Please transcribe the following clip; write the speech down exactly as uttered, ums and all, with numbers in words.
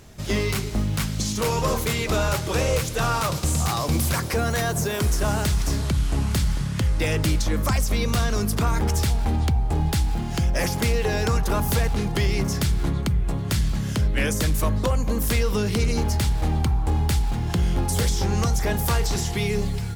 Je Strobofieber bricht aus, Augen flackern, Herz im Takt. Der D J weiß, wie man uns packt. Er spielt den ultra fetten Beat. Wir sind verbunden, feel the heat. Zwischen uns kein falsches Spiel.